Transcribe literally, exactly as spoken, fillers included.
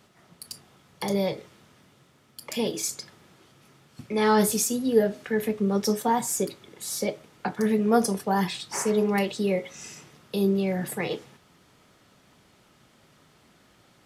and then paste. Now, as you see, you have perfect muzzle flash sit, sit a perfect muzzle flash sitting right here in your frame.